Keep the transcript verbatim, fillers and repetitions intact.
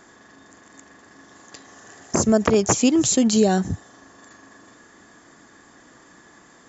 смотреть фильм судья